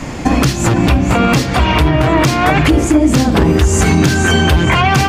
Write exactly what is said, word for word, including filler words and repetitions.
Pieces of ice.